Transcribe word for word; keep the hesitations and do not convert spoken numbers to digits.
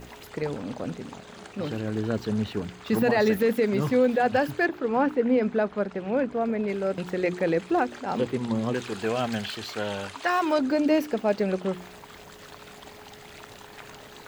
scriu în continuare. Nu. Să realizați emisiuni. Și frumoase. Să realizezi emisiuni, da, dar sper frumoase, mie îmi plac foarte mult, oamenilor înțeleg că le plac. Da. Să fim alături de oameni și să... Da, mă gândesc că facem lucruri